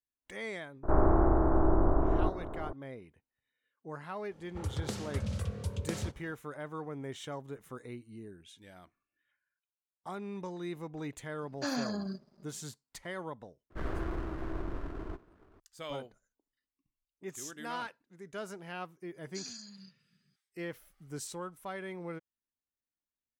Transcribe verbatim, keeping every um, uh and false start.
understand how it got made, or how it didn't just like disappear forever when they shelved it for eight years. Yeah. Unbelievably terrible film. This is terrible. So but it's do do not, not, it doesn't have, it, I think if the sword fighting would